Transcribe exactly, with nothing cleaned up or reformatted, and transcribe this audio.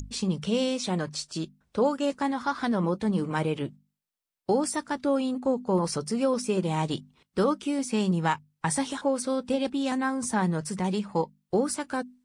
市に経営者の父、陶芸家の母のもとに生まれる。大阪桐蔭高校卒業生であり、同級生には朝日放送テレビアナウンサーの津田里穂、大阪